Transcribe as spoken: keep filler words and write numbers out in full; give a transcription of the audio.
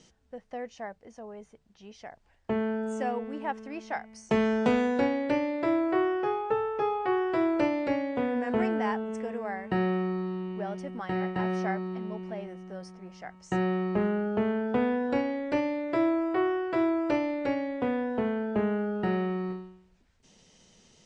the third sharp is always G sharp. So we have three sharps. Remembering that, let's go to our relative minor, F sharp, and we'll play those three sharps.